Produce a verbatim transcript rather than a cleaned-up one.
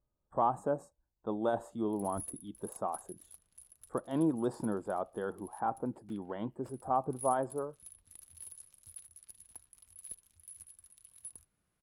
process, the less you'll want to eat the sausage. For any listeners out there who happen to be ranked as a top advisor,